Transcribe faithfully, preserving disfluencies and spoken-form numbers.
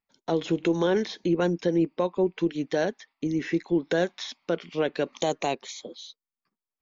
Els otomans hi van tenir poca autoritat i dificultats per recaptar taxes.